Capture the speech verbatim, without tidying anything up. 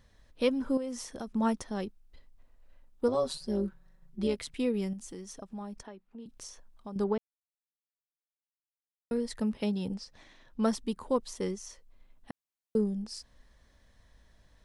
Him who is of my type will also the experiences of my type meets on the way. Those companions must be corpses and wounds.